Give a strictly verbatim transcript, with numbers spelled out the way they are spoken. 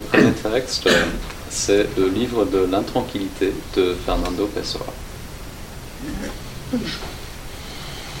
Le texte, c'est le livre de l'intranquillité de Fernando Pessoa.